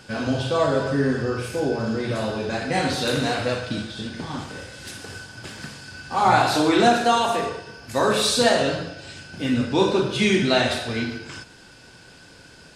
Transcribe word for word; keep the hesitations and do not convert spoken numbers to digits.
I'm going to start up here in verse four and read all the way back down to seven. That'll help keep us in context. All right, so we left off at verse seven in the book of Jude last week.